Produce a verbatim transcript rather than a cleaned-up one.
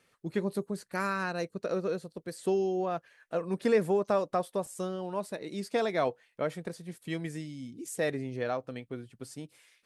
o que aconteceu com esse cara, e com essa outra pessoa, no que levou tal, tal situação. Nossa, isso que é legal. Eu acho interessante de filmes e, e séries em geral também, coisas do tipo assim,